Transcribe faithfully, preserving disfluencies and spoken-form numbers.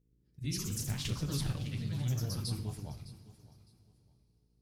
These cleats attach to a clipless pedal, making the movements unsuitable for walking.